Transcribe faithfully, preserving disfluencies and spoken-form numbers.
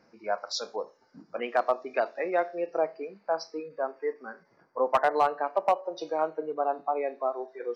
media tersebut. Peningkatan tiga T yakni tracking, testing, dan treatment merupakan langkah tepat pencegahan penyebaran varian baru virus